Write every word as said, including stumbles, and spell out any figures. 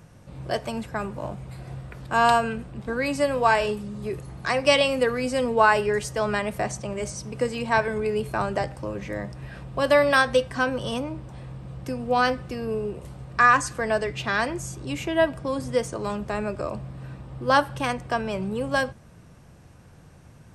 let things crumble. Um, the reason why you, I'm getting the reason why you're still manifesting this is because you haven't really found that closure. Whether or not they come in to want to ask for another chance, you should have closed this a long time ago. Love can't come in. New love